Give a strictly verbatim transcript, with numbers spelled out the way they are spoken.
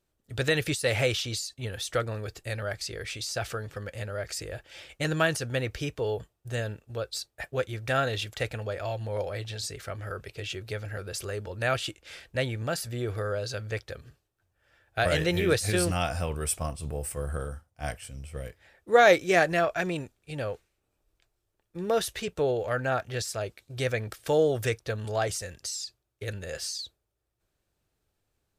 But then if you say, hey, she's, you know, struggling with anorexia or she's suffering from anorexia, in the minds of many people, then what's what you've done is you've taken away all moral agency from her because you've given her this label. Now she, now you must view her as a victim. Uh, right. And then you Who, assume... Who's not held responsible for her actions, right? Right, yeah. Now, I mean, you know, most people are not just like giving full victim license in this.